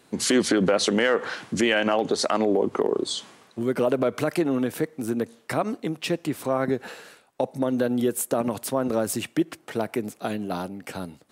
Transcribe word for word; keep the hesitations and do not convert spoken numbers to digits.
viel, viel besser, mehr wie ein altes Analog-Chorus. Wo wir gerade bei Plugin und Effekten sind, da kam im Chat die Frage, ob man dann jetzt da noch zweiunddreißig Bit Plugins einladen kann.